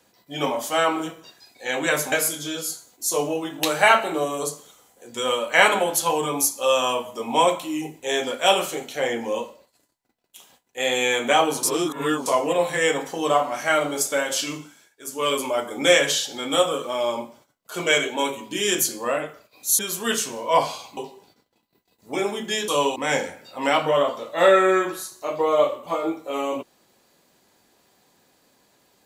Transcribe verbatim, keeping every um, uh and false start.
you know, my family, and we had some messages. So what we what happened was the animal totems of the monkey and the elephant came up, and that was good. So I went ahead and pulled out my Hanuman statue as well as my Ganesh and another um, Kemetic monkey deity, right? This ritual, oh, when we did so, man, I mean, I brought out the herbs, I brought out the, um,